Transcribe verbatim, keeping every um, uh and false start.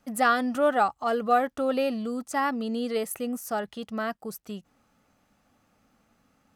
जान्ड्रो र अल्बर्टोले लुचा mini wrestling सर्किटमा कुस्ती